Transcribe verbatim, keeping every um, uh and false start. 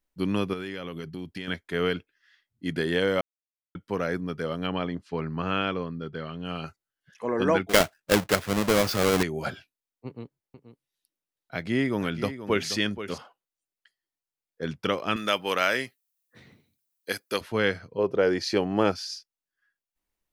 no te diga lo que tú tienes que ver y te lleve a por ahí donde te van a malinformar o donde te van a... Con los locos. El, ca- el café no te va a saber igual. Uh-uh, uh-uh. Aquí con el Aquí, dos por ciento. Con el dos por ciento. El tro anda por ahí. Esto fue otra edición más